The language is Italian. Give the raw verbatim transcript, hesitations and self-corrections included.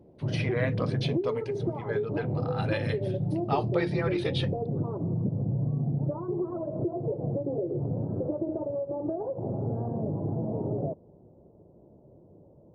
Fuciletto a seicento metri sul livello del mare, ha un paesino di seicento.